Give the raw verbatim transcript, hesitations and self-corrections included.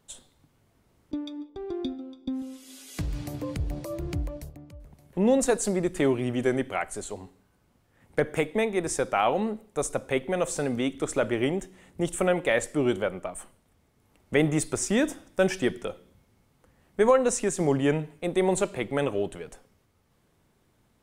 Und nun setzen wir die Theorie wieder in die Praxis um. Bei Pac-Man geht es ja darum, dass der Pac-Man auf seinem Weg durchs Labyrinth nicht von einem Geist berührt werden darf. Wenn dies passiert, dann stirbt er. Wir wollen das hier simulieren, indem unser Pac-Man rot wird.